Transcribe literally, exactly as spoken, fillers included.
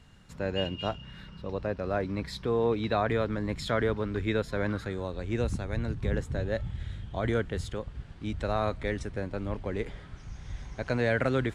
ಇದೆ ಅಂತ. ಸೊ ಗೊತ್ತಾಯ್ತಲ್ಲ. ಈಗ ನೆಕ್ಸ್ಟು ಇದು ಆಡಿಯೋ ಆದಮೇಲೆ ನೆಕ್ಸ್ಟ್ ಆಡಿಯೋ ಬಂದು ಹೀರೋ ಸೆವೆನು. ಸೊ ಇವಾಗ ಹೀರೋ ಸೆವೆನಲ್ಲಿ ಕೇಳಿಸ್ತಾ ಇದೆ ಆಡಿಯೋ ಟೆಸ್ಟು. ಈ ಥರ ಕೇಳಿಸುತ್ತೆ ಅಂತ ನೋಡ್ಕೊಳ್ಳಿ, ಯಾಕಂದರೆ ಎರಡರಲ್ಲೂ ಡಿಫ್